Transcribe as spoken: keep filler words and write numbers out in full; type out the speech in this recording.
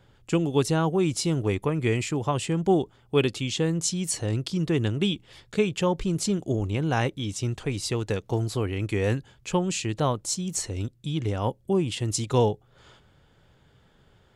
中国国家卫健委官员十五号宣布，为了提升基层应对能力，可以招聘近五年来已经退休的工作人员，充实到基层医疗卫生机构。